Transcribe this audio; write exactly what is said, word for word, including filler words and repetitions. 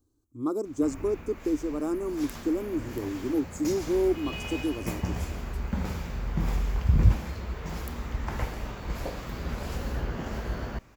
مگر جذبات تہٕ پیشورانہ مُشکِلن ہٕنٛدیو یِمو ژِنو ہوو مقصد وضاحت